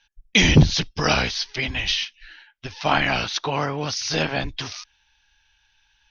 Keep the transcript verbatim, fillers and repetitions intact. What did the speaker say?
In a surprise finish, the final score was seven to four.